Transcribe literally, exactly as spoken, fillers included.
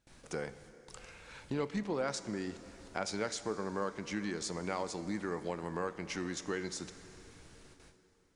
Day. You know, people ask me, as an expert on American Judaism and now as a leader of one of American Jewry's great institutions,